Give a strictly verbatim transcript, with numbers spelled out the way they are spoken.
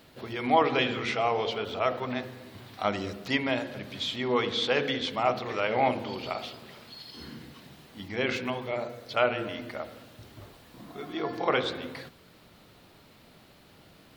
koji je možda izvršavao sve zakone, ali je time pripisivao i sebi i smatrao da je on tu zaslužan. I grešnoga carinika, koji je bio poreznik,